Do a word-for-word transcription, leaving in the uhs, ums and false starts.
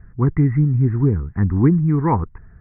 what is in his will, and when he wrought,